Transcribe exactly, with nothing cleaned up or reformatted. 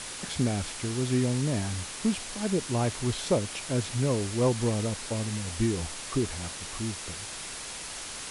The master was a young man whose private life was such as no well-brought-up automobile could have approved of.